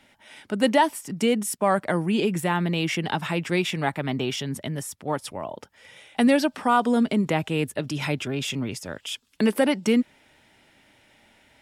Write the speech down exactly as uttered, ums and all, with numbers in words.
But the deaths did spark a re-examination of hydration recommendations in the sports world. And there's a problem in decades of dehydration research, and it's that it didn't